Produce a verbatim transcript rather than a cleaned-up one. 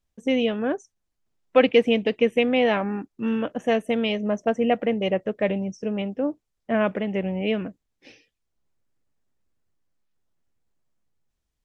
los idiomas porque siento que se me da, mm, o sea, se me es más fácil aprender a tocar un instrumento a aprender un idioma.